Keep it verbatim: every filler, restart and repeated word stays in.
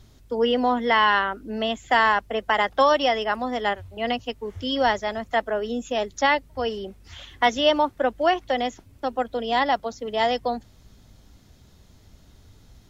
tuvimos la mesa preparatoria, digamos, de la reunión ejecutiva allá en nuestra provincia del Chaco, y allí hemos propuesto en esa oportunidad la posibilidad de conformar